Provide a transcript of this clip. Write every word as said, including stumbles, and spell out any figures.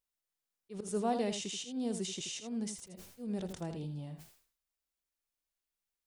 и вызывали ощущение защищенности и умиротворения.